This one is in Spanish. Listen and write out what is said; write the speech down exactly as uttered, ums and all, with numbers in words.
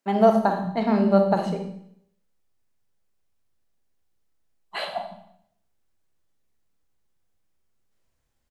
Mendoza, es Mendoza, sí.